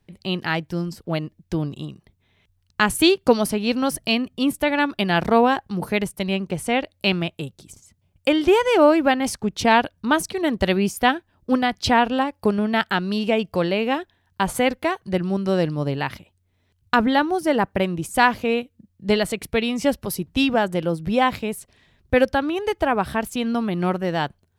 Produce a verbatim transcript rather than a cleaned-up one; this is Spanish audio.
en iTunes o en TuneIn. Así como seguirnos en Instagram en arroba mujeres tenían que ser M X. El día de hoy van a escuchar, más que una entrevista, una charla con una amiga y colega acerca del mundo del modelaje. Hablamos del aprendizaje, de las experiencias positivas, de los viajes, pero también de trabajar siendo menor de edad,